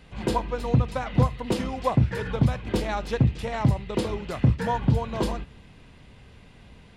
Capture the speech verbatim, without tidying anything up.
Puffin' on a fat butt from Cuba. It's the Medi-Cal, jet the cal, I'm the Buddha. Monk on the hunt.